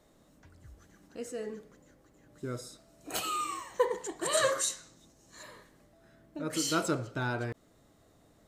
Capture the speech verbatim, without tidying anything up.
Listen. Yes. that's, a, that's a bad idea.